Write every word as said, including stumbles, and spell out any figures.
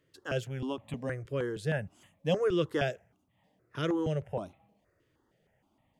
as we look to bring players in. Then we look at how do we want to play?